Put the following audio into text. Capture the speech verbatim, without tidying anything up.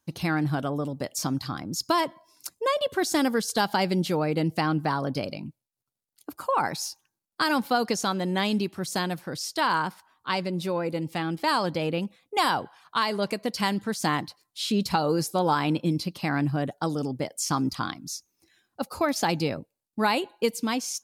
Karenhood a little bit sometimes. But ninety percent of her stuff I've enjoyed and found validating. Of course, I don't focus on the ninety percent of her stuff I've enjoyed and found validating. No, I look at the ten percent she toes the line into Karenhood a little bit sometimes. Of course I do, right? It's my